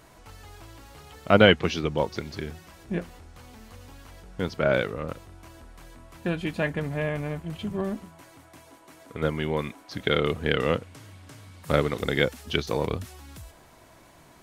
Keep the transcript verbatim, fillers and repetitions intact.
I know he pushes a box into you. Yep. That's about it, right? Yeah, you tank him here and then finish it, right? And then we want to go here, right? Oh, we're not going to get just Oliver.